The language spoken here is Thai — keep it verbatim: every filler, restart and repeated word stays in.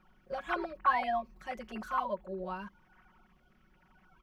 แล้วถ้ามึงไปแล้วใครจะกินข้าวกับกูวะ